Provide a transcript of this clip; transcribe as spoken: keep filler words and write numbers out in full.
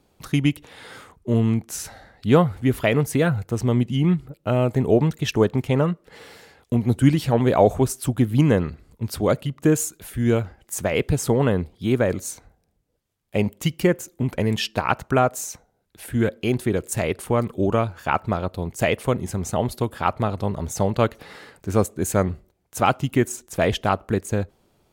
triebig. Und ja, wir freuen uns sehr, dass wir mit ihm äh, den Abend gestalten können. Und natürlich haben wir auch was zu gewinnen. Und zwar gibt es für zwei Personen jeweils ein Ticket und einen Startplatz für entweder Zeitfahren oder Radmarathon. Zeitfahren ist am Samstag, Radmarathon am Sonntag. Das heißt, es sind zwei Tickets, zwei Startplätze